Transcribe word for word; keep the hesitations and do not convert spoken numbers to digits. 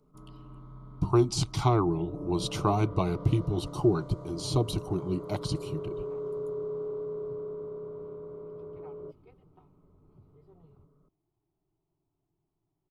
Prince Cairo was tried by a people's court and subsequently executed.